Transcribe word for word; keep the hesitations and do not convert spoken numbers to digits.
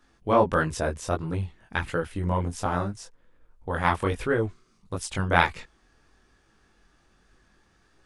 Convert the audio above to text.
"Well," Burns said suddenly, after a few moments' silence, "we're halfway through. Let's turn back."